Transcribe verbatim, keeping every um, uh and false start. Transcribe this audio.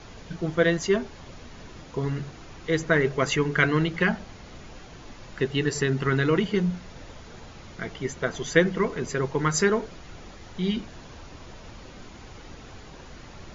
circunferencia con esta ecuación canónica que tiene centro en el origen. Aquí está su centro, el cero coma cero, y